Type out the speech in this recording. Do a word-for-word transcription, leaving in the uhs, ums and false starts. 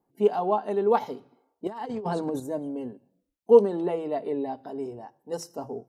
في أوائل الوحي: يا أيها المزمل قم الليل إلا قليلا نصفه